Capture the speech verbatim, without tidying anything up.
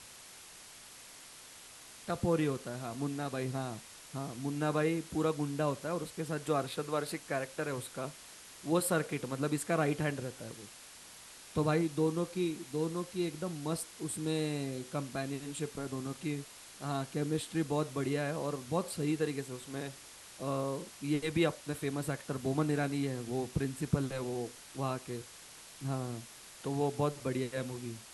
टपोरी होता है, हाँ मुन्ना भाई, हाँ हाँ मुन्ना भाई पूरा गुंडा होता है और उसके साथ जो अरशद वारशिक कैरेक्टर है उसका, वो सर्किट मतलब इसका राइट हैंड रहता है वो। तो भाई दोनों की दोनों की एकदम मस्त उसमें कंपेनियनशिप है दोनों की। हाँ केमिस्ट्री बहुत बढ़िया है और बहुत सही तरीके से उसमें अ, ये भी अपने फेमस एक्टर बोमन ईरानी है, वो प्रिंसिपल है वो वहाँ के। हाँ तो वो बहुत बढ़िया है मूवी।